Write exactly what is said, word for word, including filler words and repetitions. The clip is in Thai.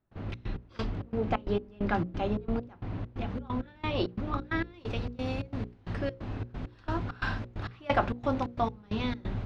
ใจเย็นๆก่อนใจเย็นๆมึงอย่าอย่าเพิ่งร้องไห้เพิ่งร้องไห้ใจเย็นๆคือก็เคลียร์กับทุกคนตรงๆไหมอ่ะ